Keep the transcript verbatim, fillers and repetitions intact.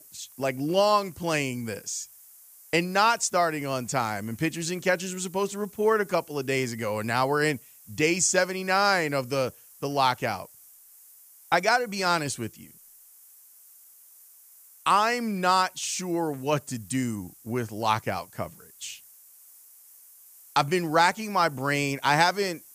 like long playing this and not starting on time. And pitchers and catchers were supposed to report a couple of days ago, and now we're in day seventy-nine of the, the lockout. I got to be honest with you. I'm not sure what to do with lockout coverage. I've been racking my brain. I haven't